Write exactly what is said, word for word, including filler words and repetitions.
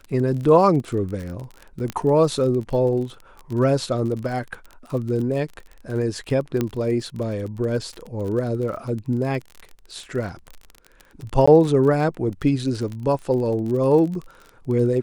In a dog travail, the cross of the poles rests on the back of the neck and is kept in place by a breast, or rather a neck strap. The poles are wrapped with pieces of buffalo robe, where they